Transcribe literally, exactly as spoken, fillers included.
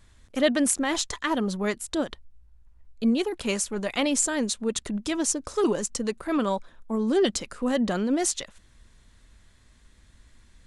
It had been smashed to atoms where it stood. In neither case were there any signs which could give us a clue as to the criminal or lunatic who had done the mischief.